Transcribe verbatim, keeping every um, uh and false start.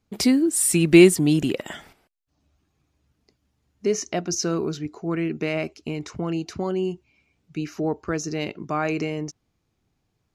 To CBiz Media. This episode was recorded back in twenty twenty before President Biden's